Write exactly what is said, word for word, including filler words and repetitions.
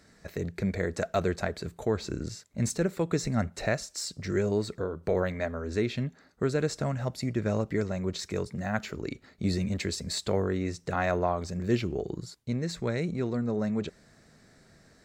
method compared to other types of courses. Instead of focusing on tests, drills, or boring memorization, Rosetta Stone helps you develop your language skills naturally, using interesting stories, dialogues, and visuals. In this way, you'll learn the language